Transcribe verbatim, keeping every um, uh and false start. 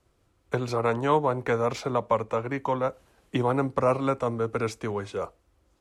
Els Aranyó van quedar-se la part agrícola i van emprar-la també per estiuejar.